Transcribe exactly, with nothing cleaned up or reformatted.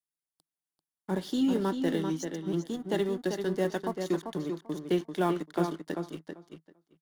arhiivimaterjalist ning intervjuudest on teada kaks juhtumit, kus teist klaagrit kasutati.